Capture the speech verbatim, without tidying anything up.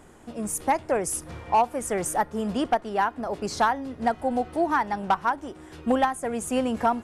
Inspectors, officers at hindi patiyak na opisyal na kumukuha ng bahagi mula sa resealing company